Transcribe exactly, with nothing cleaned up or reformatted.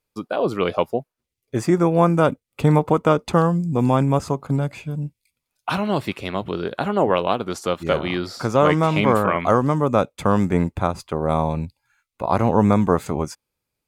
that was really helpful. Is he the one that came up with that term, the mind-muscle connection? I don't know if he came up with it. I don't know where a lot of the stuff yeah, that we use because I like, remember came from. I remember that term being passed around, but I don't remember if it was